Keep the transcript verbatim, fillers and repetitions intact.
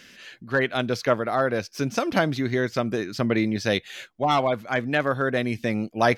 great undiscovered artists. And sometimes you hear something, somebody and you say, wow, I've I've never heard anything like